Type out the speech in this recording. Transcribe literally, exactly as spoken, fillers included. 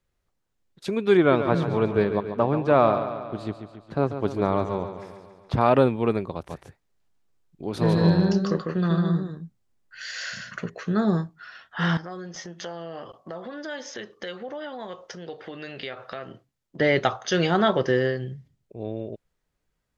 친구들이랑 같이 보는데 막 나 혼자 굳이 찾아서 보지는 않아서 잘은 모르는 것 같아. 음, 무서워서. 그렇구나. 그렇구나. 아, 나는 진짜, 나 혼자 있을 때 호러 영화 같은 거 보는 게 약간 내 낙 중에 하나거든. 오,